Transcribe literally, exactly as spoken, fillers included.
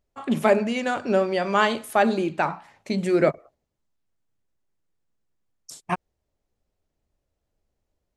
Il pandino non mi ha mai fallita, ti giuro.